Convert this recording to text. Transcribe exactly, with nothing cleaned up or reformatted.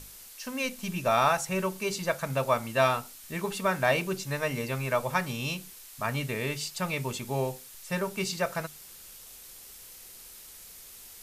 추미애 티비가 새롭게 시작한다고 합니다. 일곱 시 반 라이브 진행할 예정이라고 하니 많이들 시청해보시고 새롭게 시작하는